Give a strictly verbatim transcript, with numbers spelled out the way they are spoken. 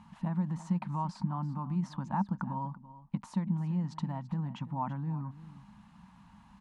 If ever the sic vos non vobis was applicable, it certainly is to that village of Waterloo.